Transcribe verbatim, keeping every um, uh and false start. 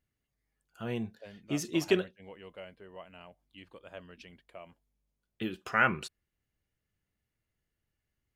I mean, then he's he's going to what you're going through right now. You've got the hemorrhaging to come. It was Prams.